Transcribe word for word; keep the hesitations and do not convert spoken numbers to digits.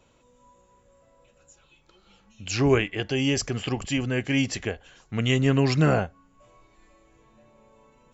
джой это есть конструктивная критика мне не нужна